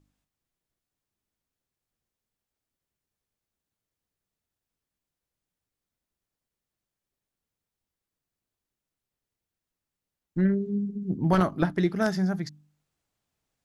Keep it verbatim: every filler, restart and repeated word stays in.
Mm, bueno, las películas de ciencia ficción